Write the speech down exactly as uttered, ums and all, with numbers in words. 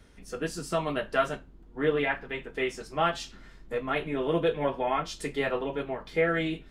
So this is someone that doesn't really activate the face as much. They might need a little bit more launch to get a little bit more carry.